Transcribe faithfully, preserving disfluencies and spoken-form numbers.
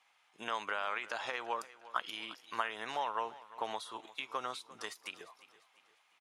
Nombra a Rita Hayworth y Marilyn Monroe como sus íconos de estilo.